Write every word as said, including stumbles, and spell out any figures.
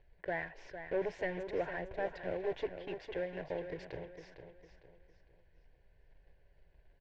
Grass. Road ascends to a high plateau, which it keeps during the whole distance.